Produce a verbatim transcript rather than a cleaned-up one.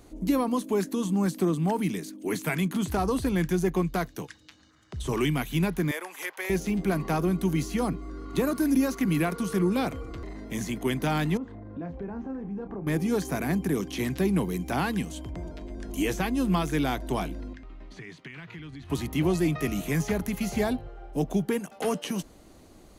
Llevamos puestos nuestros móviles o están incrustados en lentes de contacto. Solo imagina tener un G P S implantado en tu visión. Ya no tendrías que mirar tu celular. En cincuenta años, la esperanza de vida promedio estará entre ochenta y noventa años. diez años más de la actual. Se espera que los dispositivos de inteligencia artificial ocupen ocho